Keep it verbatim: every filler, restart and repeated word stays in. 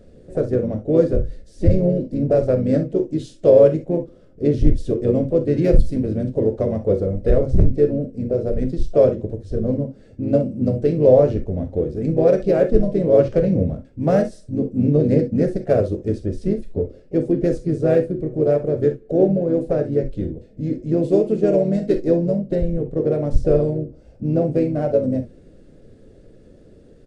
fazer uma coisa sem um embasamento histórico egípcio. Eu não poderia simplesmente colocar uma coisa na tela sem ter um embasamento histórico, porque senão não, não, não tem lógica uma coisa. Embora que a arte não tem lógica nenhuma. Mas, no, no, nesse caso específico, eu fui pesquisar e fui procurar para ver como eu faria aquilo. E, e os outros, geralmente, eu não tenho programação, não vem nada na minha...